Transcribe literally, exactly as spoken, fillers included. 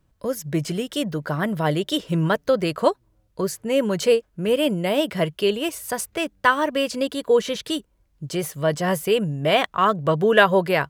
उस बिजली की दुकान वाले की हिम्मत तो देखो, उसने मुझे मेरे नए घर के लिए सस्ते तार बेचने की कोशिश की जिस वजह से मैं आग बबूला हो गया।